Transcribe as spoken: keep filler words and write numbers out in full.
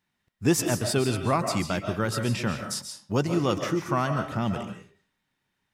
This episode is brought to you by Progressive Insurance. Whether you love true crime or comedy,